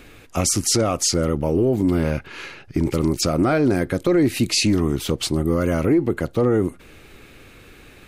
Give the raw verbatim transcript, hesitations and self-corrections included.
ассоциация рыболовная, интернациональная, которая фиксирует, собственно говоря, рыбы, которые